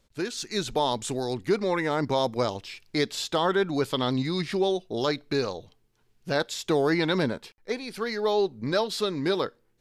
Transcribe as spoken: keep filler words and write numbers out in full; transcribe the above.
This is Bob's World. Good morning, I'm Bob Welch. It started with an unusual light bill. That story in a minute. eighty-three-year-old Nelson Miller